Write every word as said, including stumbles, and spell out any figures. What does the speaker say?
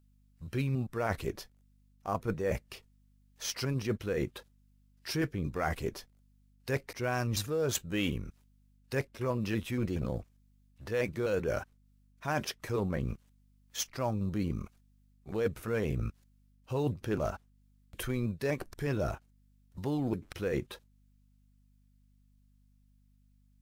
beam bracket, upper deck, stringer plate, tripping bracket, deck transverse beam, deck longitudinal, deck girder, hatch coaming, strong beam, web frame, hold pillar, tween deck pillar, bulwark plate.